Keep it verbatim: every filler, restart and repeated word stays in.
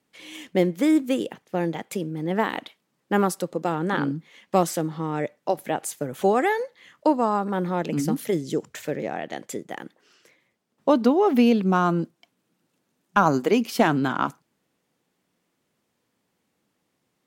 Men vi vet vad den där timmen är värd. När man står på banan. Mm. Vad som har offrats för att få den. Och vad man har liksom mm. frigjort för att göra den tiden. Och då vill man aldrig känna att